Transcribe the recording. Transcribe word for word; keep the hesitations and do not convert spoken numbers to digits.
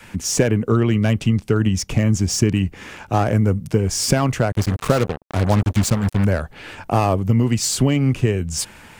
It's set in early nineteen thirties Kansas City, uh, and the, the soundtrack is incredible. I wanted to do something from there. Uh, the movie Swing Kids